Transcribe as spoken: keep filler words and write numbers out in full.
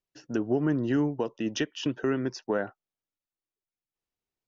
The woman knew what the Egyptian pyramids were.